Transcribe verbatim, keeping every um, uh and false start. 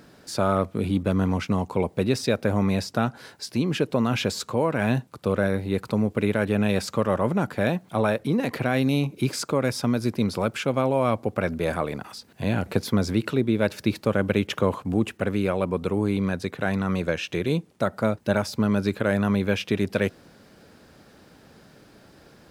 sa hýbeme možno okolo päťdesiateho miesta, s tým, že to naše skóre, ktoré je k tomu priradené, je skoro rovnaké, ale iné krajiny, ich skóre sa medzi tým zlepšovalo a popredbiehali nás. A keď sme zvykli bývať v týchto rebríčkoch buď prvý alebo druhý medzi krajinami vé štyri, tak teraz sme medzi krajinami vé štyri tri.